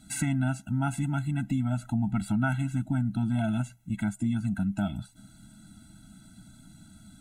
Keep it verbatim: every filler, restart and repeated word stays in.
escenas más imaginativas como personajes de cuentos de hadas y castillos encantados.